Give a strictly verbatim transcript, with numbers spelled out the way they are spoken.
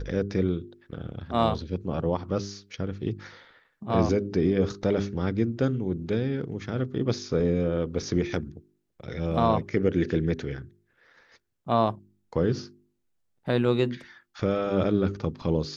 قاتل، احنا احنا اه وظيفتنا ارواح بس، مش عارف ايه. اه زد ايه اختلف معاه جدا واتضايق ومش عارف ايه، بس آه، بس بيحبه. آه، اه كبر لكلمته يعني. اه كويس. حلو جدا. فقال لك طب خلاص